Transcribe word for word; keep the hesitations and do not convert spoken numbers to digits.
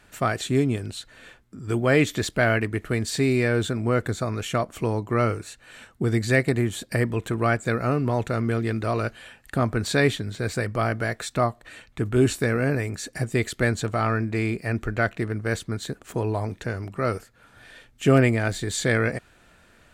fights unions, the wage disparity between C E Os and workers on the shop floor grows, with executives able to write their own multi-million dollar compensations as they buy back stock to boost their earnings at the expense of R and D and productive investments for long-term growth. Joining us is Sarah